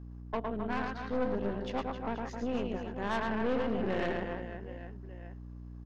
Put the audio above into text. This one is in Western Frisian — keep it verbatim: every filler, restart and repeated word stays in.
Op een nacht voelde er een tjokpak sneon dat dagen libben bleau.